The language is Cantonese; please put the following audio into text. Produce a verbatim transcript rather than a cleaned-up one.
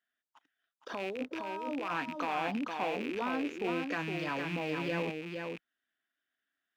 土瓜灣港土灣附近有無休